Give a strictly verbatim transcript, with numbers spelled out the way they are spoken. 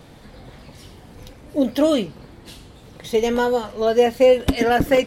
un trull que se llamaba, lo de hacer el aceite